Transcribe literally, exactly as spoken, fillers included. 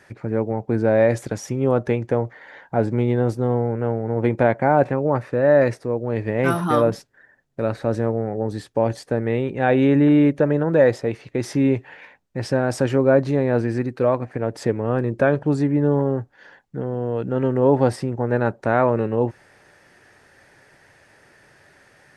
Tem que fazer alguma coisa extra assim, ou até então as meninas não, não, não vêm pra cá, tem alguma festa ou algum evento que Aham. elas, elas fazem algum- alguns esportes também, aí ele também não desce, aí fica esse, essa, essa jogadinha, e às vezes ele troca final de semana e tal, inclusive no, no, no ano novo, assim, quando é Natal, ano novo.